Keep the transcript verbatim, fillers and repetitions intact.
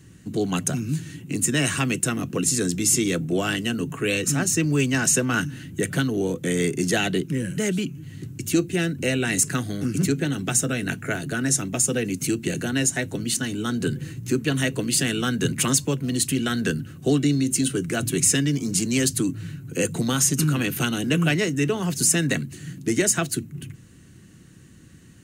matter. In today, how many time politicians be say, boy, and no craze, has same way, ya sema, ya can wo a jade. There be Ethiopian Airlines come home, Ethiopian ambassador in Accra, Ghana's ambassador in Ethiopia, Ghana's High Commissioner in London, Ethiopian High Commissioner in London, Transport Ministry London, holding meetings with Gatwick, sending engineers to uh, Kumasi to come and find out. And they don't have to send them; they just have to